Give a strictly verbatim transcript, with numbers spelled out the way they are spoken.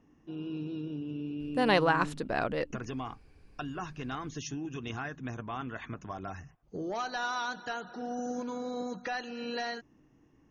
Then I laughed about it. तर्जुमा अल्लाह के नाम से शुरू जो निहायत मेहरबान रहमत वाला है.